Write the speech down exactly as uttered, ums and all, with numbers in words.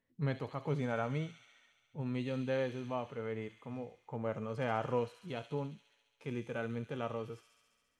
me toca cocinar a mí, un millón de veces voy a preferir como comer, no sé, arroz y atún, que literalmente el arroz es